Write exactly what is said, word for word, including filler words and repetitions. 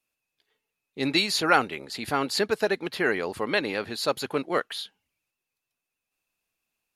In these surroundings he found sympathetic material for many of his subsequent works.